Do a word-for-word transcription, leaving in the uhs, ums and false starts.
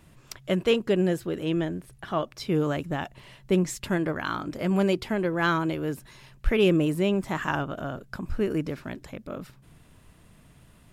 And thank goodness with Amen's help, too, like that things turned around. And when they turned around, it was pretty amazing to have a completely different type of